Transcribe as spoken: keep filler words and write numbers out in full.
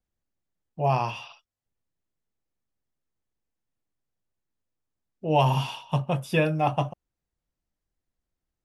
哇哇，天呐！